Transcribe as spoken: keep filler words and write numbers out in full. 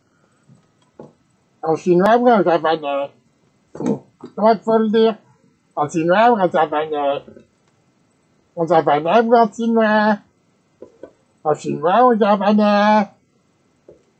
Als Chinois ça va de... Comment faut le dire? En Chinois, ça va de... On ça va de en Chinois. En Chinois, on ça va de...